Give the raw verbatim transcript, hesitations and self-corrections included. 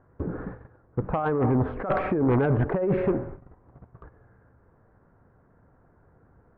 a time of instruction and education.